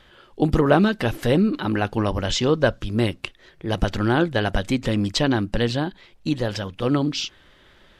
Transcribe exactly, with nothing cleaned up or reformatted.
Un programa que fem amb la col·laboració de Pimec, la patronal de la petita i mitjana empresa i dels autònoms.